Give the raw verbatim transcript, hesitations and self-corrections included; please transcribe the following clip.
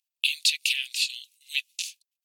Inter-council width.